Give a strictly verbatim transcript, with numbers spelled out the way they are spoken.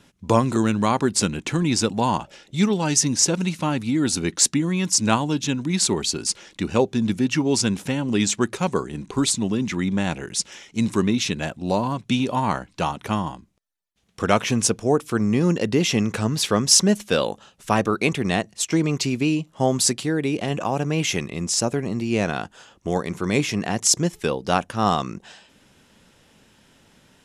Bunger and Robertson, attorneys at law, utilizing seventy-five years of experience, knowledge, and resources to help individuals and families recover in personal injury matters. Information at law b r dot com. Production support for Noon Edition comes from Smithville, fiber internet, streaming T V, home security, and automation in southern Indiana. More information at smithville dot com.